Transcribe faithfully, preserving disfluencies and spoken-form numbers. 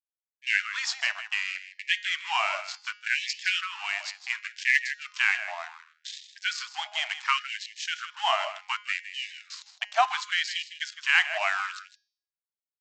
Your least favorite game, the nickname was the Dallas Cowboys and the Jacksonville Jaguars. This is one game the Cowboys should have won, but they didn't. The Cowboys faced the Jaguars